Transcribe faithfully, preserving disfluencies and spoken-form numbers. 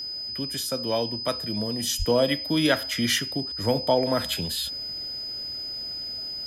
Instituto Estadual do Patrimônio Histórico e Artístico João Paulo Martins.